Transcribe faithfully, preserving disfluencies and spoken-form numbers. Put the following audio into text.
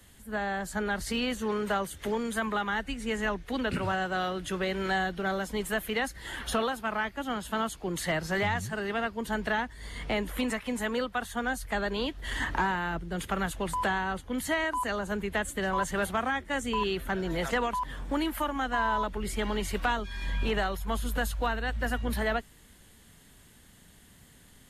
de Sant Narcís, un dels punts emblemàtics i és el punt de trobada del jovent eh, durant les nits de fires, són les barraques on es fan els concerts. Allà mm. s'arriben a concentrar en fins a quinze mil persones cada nit eh, doncs per anar a escoltar els concerts. Les entitats tenen les seves barraques i fan diners. Llavors, un informe de la policia municipal i dels Mossos d'Esquadra desaconsellava